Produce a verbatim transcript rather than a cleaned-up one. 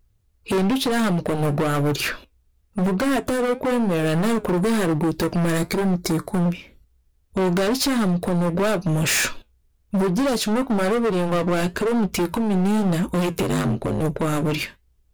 hindukira aha mukono gwa buryo vuga ahatari okwemerera narikuruga aha ruguuto kumara kilomita ikumi ogarukye aha mukono gwa bumosho vugira kimwe kumara oburingwa bwa kilomita ikumi n'ina ohetere aha mukono gwa buryo.